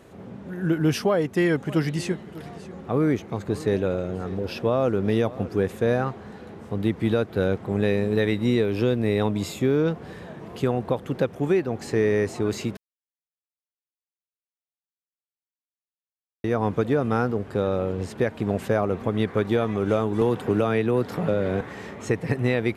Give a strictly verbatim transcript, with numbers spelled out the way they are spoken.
Le, le choix a été plutôt judicieux. Ah oui, oui, je pense que c'est le, un bon choix, le meilleur qu'on pouvait faire. On des pilotes, comme vous l'avez dit, jeunes et ambitieux, qui ont encore tout à prouver. Donc c'est aussi d'ailleurs un podium, hein, donc euh, j'espère qu'ils vont faire le premier podium l'un ou l'autre, ou l'un et l'autre euh, cette année avec